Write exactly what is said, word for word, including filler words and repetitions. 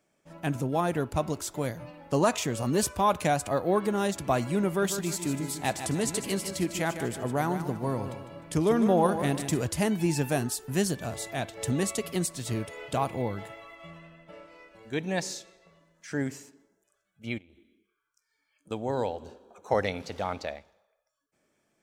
and the wider public square. The lectures on this podcast are organized by university students at Thomistic Institute chapters around the world. To learn more and to attend these events, visit us at Thomistic Institute dot org. Goodness, truth, beauty. The world according to Dante.